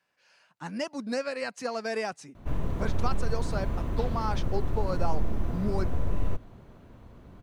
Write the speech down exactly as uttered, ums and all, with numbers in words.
A nebuď neveriaci, ale veriaci. Verš dvadsaťosem, a Tomáš odpovedal, môj